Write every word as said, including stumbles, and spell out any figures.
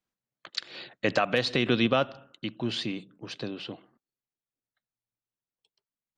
Eta beste irudi bat ikusi uste duzu.